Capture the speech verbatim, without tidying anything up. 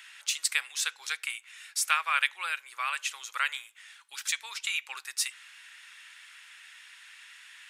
V čínském úseku řeky stává regulérní válečnou zbraní, už připouštějí politici.